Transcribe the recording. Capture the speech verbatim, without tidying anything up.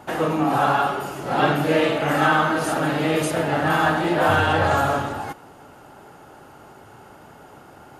वन्दे प्रणाम समये सगणाधिराज